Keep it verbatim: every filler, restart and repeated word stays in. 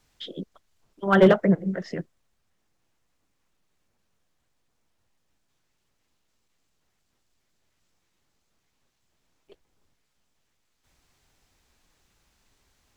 Sí, no vale la pena la inversión.